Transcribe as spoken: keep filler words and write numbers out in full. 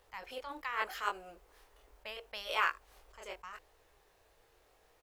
แต่พี่ต้องการคำเป๊ะๆอ่ะเข้าใจปะ